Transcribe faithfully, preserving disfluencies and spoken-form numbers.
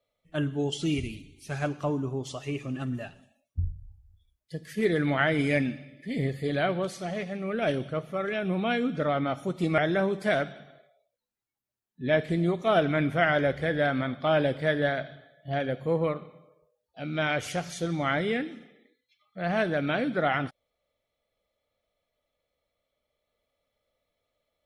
البوصيري، فهل قوله صحيح أم لا؟ تكفير المعين فيه خلاف، والصحيح أنه لا يكفر لأنه ما يدرى ما ختم له تاب، لكن يقال من فعل كذا من قال كذا هذا كفر. أما الشخص المعين فهذا ما يدرى عنه.